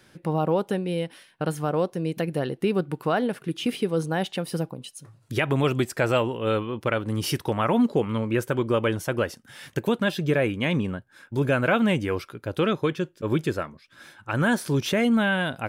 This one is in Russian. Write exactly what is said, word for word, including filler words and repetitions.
поворотами, разворотами и так далее. Ты вот буквально, включив его, знаешь, чем все закончится. Я бы, может быть, сказал, правда, не ситком, а ромком, но я с тобой глобально согласен. Так вот, наша героиня Амина, благонравная девушка, которая хочет выйти замуж. Она случайно